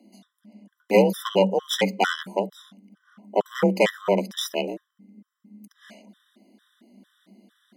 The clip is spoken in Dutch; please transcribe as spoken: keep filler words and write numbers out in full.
Wees je onzichtbare God op u tegenwoordig te stellen.